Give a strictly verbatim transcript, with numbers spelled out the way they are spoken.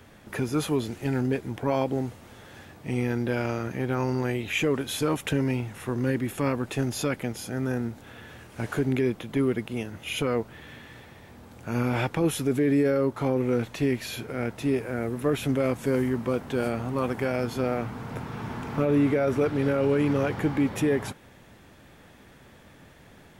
because this was an intermittent problem, and uh, it only showed itself to me for maybe five or ten seconds, and then I couldn't get it to do it again. So uh, I posted the video, called it a T X uh, T, uh, reversing valve failure, but uh, a lot of guys, uh, a lot of you guys let me know, well, you know, that could be T X